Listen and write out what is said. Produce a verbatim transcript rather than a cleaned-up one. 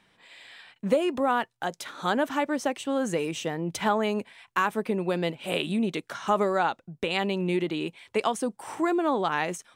They brought a ton of hypersexualization, telling African women, hey, you need to cover up, banning nudity. They also criminalized